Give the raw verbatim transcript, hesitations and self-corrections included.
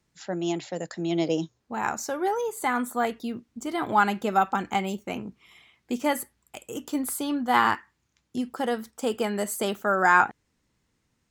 for me and for the community. Wow. So it really sounds like you didn't want to give up on anything, because it can seem that you could have taken the safer route.